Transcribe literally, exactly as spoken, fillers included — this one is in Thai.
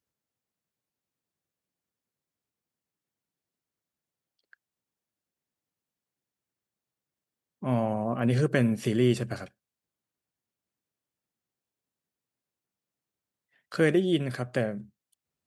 อ๋ออันนี้คือเป็นซีรีส์ใช่ไหมครับเคยได้ยินครับแต่